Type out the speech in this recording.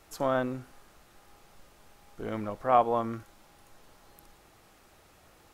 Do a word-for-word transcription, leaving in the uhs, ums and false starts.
This one, boom, no problem.